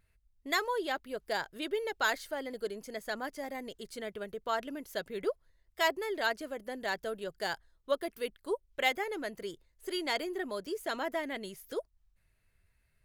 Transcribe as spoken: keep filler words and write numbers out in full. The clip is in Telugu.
నమో యాప్ యొక్క విభిన్న పార్శ్వాలను గురించిన సమాచారాన్ని ఇచ్చినటువంటి పార్లమెంట్ సభ్యుడు కర్నల్ రాజ్యవర్ధన్ రాఠౌడ్ యొక్క ఒక ట్వీట్కు ప్రధాన మంత్రి శ్రీ నరేంద్ర మోదీ సమాధానాన్ని ఇస్తూ,